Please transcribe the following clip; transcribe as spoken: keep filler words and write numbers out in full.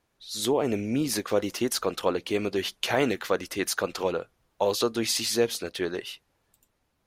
So eine miese Qualitätskontrolle käme durch keine Qualitätskontrolle, außer durch sich selbst natürlich.